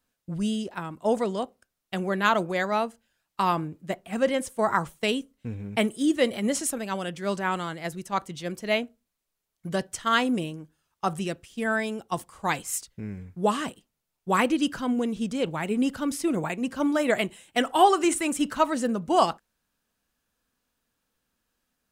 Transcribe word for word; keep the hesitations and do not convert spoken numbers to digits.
we um, overlook and we're not aware of um, the evidence for our faith. Mm-hmm. And even, and this is something I want to drill down on as we talk to Jim today, the timing of the appearing of Christ. Mm. Why? Why did he come when he did? Why didn't he come sooner? Why didn't he come later? And and all of these things he covers in the book.